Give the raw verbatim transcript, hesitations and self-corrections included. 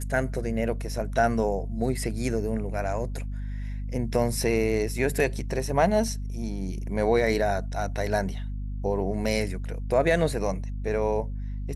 tanto dinero que saltando muy seguido de un lugar a otro. Entonces, yo estoy aquí tres semanas y me voy a ir a, a Tailandia por un mes, yo creo. Todavía no sé dónde, pero